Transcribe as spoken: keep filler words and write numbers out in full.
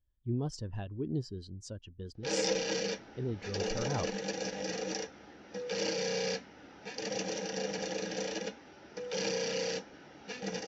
You must have had witnesses in such a business, and they drove her out.